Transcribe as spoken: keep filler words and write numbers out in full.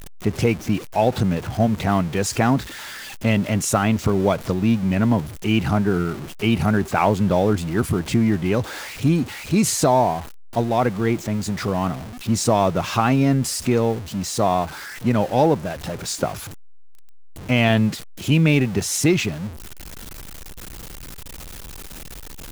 to take the ultimate hometown discount and and sign for what, the league minimum of eight hundred thousand dollars a year for a two-year deal. He he saw a lot of great things in Toronto. He saw the high-end skill. He saw, you know, all of that type of stuff. And he made a decision